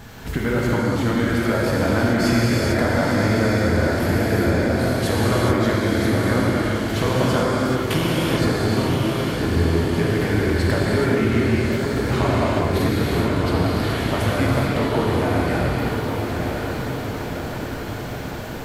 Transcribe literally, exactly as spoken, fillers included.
Primeras conclusiones tras el análisis de la caja negra de la final de la segunda aparición de la situación. Solo pasaron quince segundos desde que el descarguero de línea dejaba por distintos problemas hasta que impactó con la